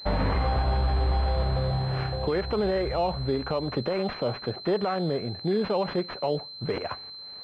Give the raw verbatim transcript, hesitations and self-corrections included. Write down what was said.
God eftermiddag og velkommen til dagens første deadline med en nyhedsoversigt og vejr.